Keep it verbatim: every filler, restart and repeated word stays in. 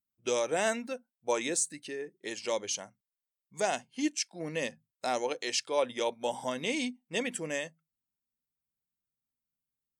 دارند بایستی که اجرا بشن و هیچ گونه در واقع اشکال یا بهانه‌ای نمیتونه